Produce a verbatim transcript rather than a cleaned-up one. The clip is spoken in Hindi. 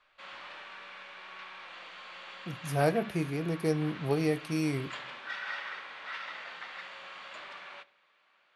जाएगा ठीक है, लेकिन वही है कि